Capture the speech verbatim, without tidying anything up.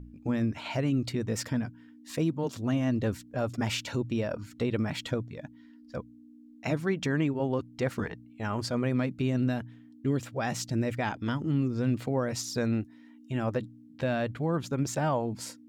when heading to this kind of fabled land of, of meshtopia, of data meshtopia. So every journey will look different. You know, somebody might be in the Northwest and they've got mountains and forests, and, you know, the, the dwarves themselves